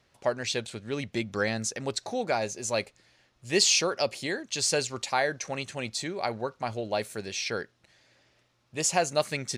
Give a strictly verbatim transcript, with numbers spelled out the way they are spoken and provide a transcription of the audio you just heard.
partnerships with really big brands. And what's cool, guys, is like this shirt up here just says retired twenty twenty-two. I worked my whole life for this shirt. This has nothing to